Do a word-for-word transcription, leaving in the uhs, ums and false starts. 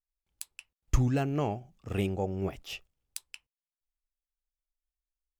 Tula no ringo ng'wech.